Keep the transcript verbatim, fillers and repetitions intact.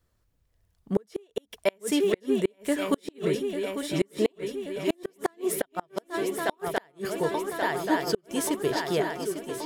مجھے ایک ایسی فلم دیکھ کر خوشی ہوئی جس نے ہندوستانی ثقافت اور تاریخ کو خوبصورتی سے پیش کیا۔